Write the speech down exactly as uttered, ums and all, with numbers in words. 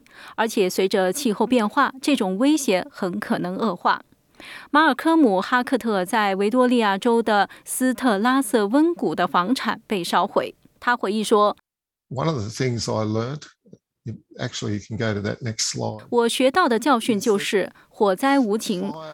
而且随着气候变化，这种威胁很可能恶化。马尔科姆·哈克特在维多利亚州的斯特拉瑟温谷的房产被烧毁。他回忆说 One of the things I learned, actually you can go to that next slide. 我学到的教训就是火灾无情，